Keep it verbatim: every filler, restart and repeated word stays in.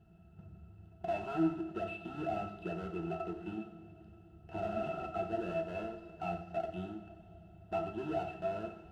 آهنگ گشتی از جواد مخلوفی، ترانه غزل آواز از سعدی، بقیه اشعار